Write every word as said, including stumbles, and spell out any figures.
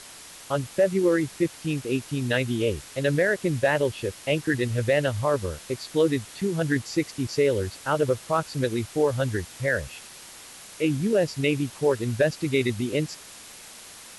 On February fifteenth eighteen ninety-eight, an American battleship, anchored in Havana Harbor, exploded. two hundred sixty sailors, out of approximately four hundred, perished. A U S Navy court investigated the incident.